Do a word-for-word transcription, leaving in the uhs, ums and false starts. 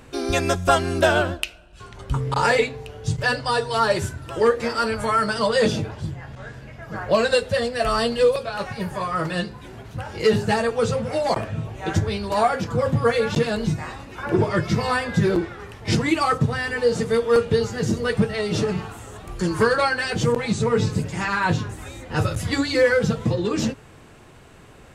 In the thunder. I spent my life working on environmental issues. One of the things that I knew about the environment is that it was a war between large corporations who are trying to treat our planet as if it were a business in liquidation, convert our natural resources to cash, have a few years of pollution